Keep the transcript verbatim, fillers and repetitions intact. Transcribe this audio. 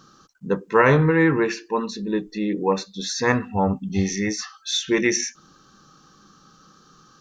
The primary responsibility was to send home diseased Swedish.